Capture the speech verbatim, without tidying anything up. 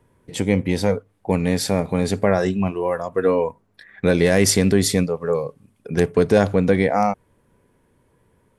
De hecho que empieza con esa, con ese paradigma luego, ¿verdad? Pero en realidad hay cientos y cientos, pero después te das cuenta que, ah,